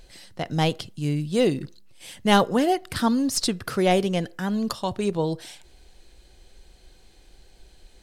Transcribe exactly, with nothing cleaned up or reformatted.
that make you you. Now, when it comes to creating an uncopyable